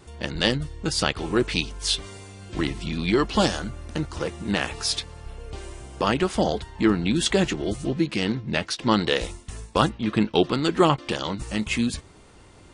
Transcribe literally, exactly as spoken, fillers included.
and then the cycle repeats. Review your plan and click Next. By default, your new schedule will begin next Monday, but you can open the drop-down and choose